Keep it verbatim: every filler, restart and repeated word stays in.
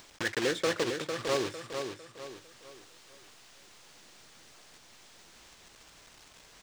لكن ماليش علاقة بالطبخ خالص خالص